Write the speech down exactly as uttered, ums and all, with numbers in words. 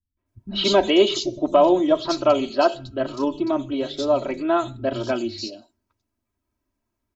Així mateix, ocupava un lloc centralitzat vers l'última ampliació del regne vers Galícia.